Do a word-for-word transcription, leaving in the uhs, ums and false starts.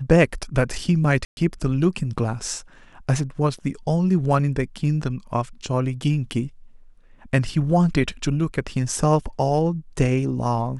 begged that he might keep the looking-glass, as it was the only one in the kingdom of Jolliginki, and he wanted to look at himself all day long.